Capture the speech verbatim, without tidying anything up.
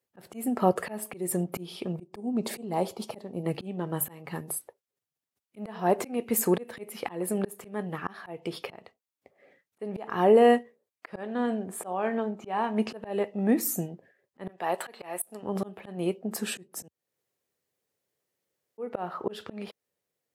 Auf diesem Podcast geht es um dich und wie du mit viel Leichtigkeit und Energie Mama sein kannst. In der heutigen Episode dreht sich alles um das Thema Nachhaltigkeit. Denn wir alle können, sollen und ja, mittlerweile müssen einen Beitrag leisten, um unseren Planeten zu schützen. Holbach, ursprünglich